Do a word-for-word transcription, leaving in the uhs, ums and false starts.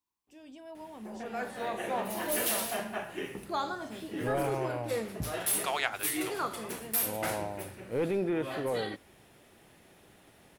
就因为温婉不是高雅的运动。哇，어딘 그 수가